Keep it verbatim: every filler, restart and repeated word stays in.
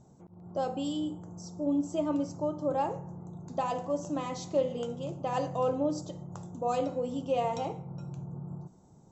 तो अभी स्पून से हम इसको थोड़ा दाल को स्मैश कर लेंगे। दाल ऑलमोस्ट बॉयल हो ही गया है।